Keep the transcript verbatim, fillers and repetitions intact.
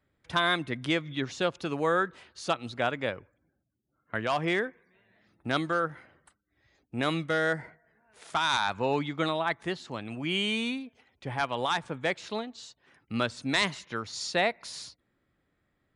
time to give yourself to the Word, something's got to go. Are y'all here? Number, number five. Oh, you're going to like this one. We, to have a life of excellence, must master sex